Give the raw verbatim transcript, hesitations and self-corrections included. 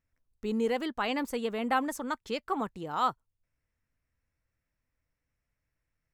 பின்னிரவில் பயணம் செய்ய வேண்டாம்னு சொன்னா கேட்க மாட்டியா?